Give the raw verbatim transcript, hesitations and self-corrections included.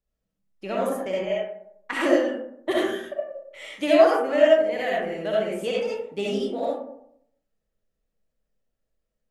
Llegamos a tener al... Llegamos primero a tener alrededor de siete, de ahí